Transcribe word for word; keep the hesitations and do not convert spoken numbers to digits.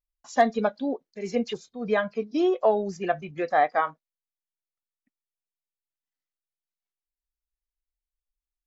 Senti, ma tu per esempio studi anche lì o usi la biblioteca?